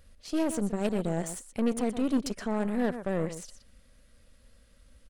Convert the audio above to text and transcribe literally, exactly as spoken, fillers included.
She has invited us, and it's our duty to call on her first.